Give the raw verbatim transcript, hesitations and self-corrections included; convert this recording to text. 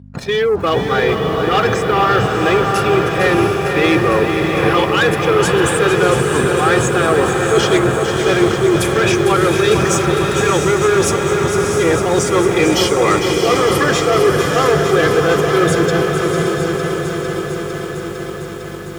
To you about my NauticStar nineteen ten Baybo and how I've chosen to set it up for my style of fishing that includes freshwater lakes, tidal rivers, and also inshore. I'm going to first start with the power plant that I've chosen to